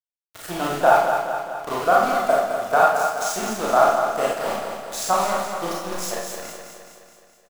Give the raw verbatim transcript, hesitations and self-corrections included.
Finalitat. Programa d'activitats Centre d'Art Teatre, Sala dos mil setze.